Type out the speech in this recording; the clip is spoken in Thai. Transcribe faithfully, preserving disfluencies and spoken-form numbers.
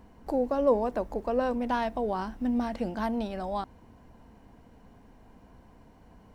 กูก็รู้ว่าแต่กูก็เลิกไม่ได้ปะวะมันมาถึงขั้นนี้แล้วอะ